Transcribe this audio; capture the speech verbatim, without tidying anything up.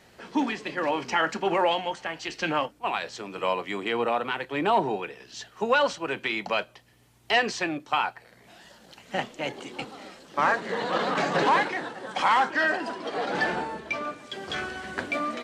Who is the hero of Taratupa? We're all most anxious to know. Well, I assume that all of you here would automatically know who it is. Who else would it be but Ensign Parker? Parker? Parker? Parker?